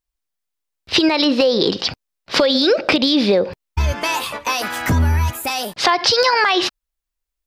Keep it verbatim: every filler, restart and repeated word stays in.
Finalizei ele. Foi incrível. Só tinham mais